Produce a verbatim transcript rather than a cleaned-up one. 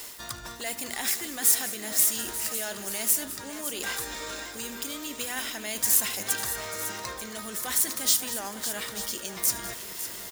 لكن أخذ المسحة بنفسي خيار مناسب ومريح ويمكنني بها حماية صحتي. إنه الفحص الكشفي لعمق رحمك أنت.